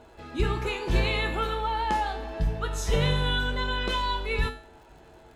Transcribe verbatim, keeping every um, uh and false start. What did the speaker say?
You can give her the world, but she'll never love you.